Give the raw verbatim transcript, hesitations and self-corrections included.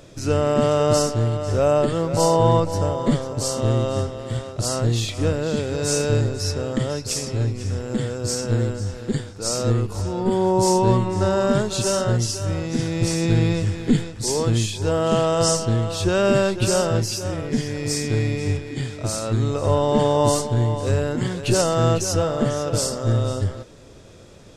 در ماتم عشق سکینه در خون نشستی پشتم شکستی الان انکسرم